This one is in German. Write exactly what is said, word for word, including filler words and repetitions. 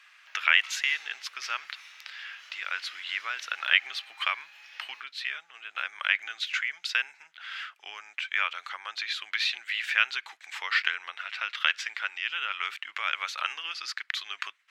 dreizehn insgesamt, die also jeweils ein eigenes Programm produzieren und in einem eigenen Stream senden. Und ja, dann kann man sich so ein bisschen wie Fernsehgucken vorstellen. Man hat halt dreizehn Kanäle, da läuft überall was anderes. Es gibt so eine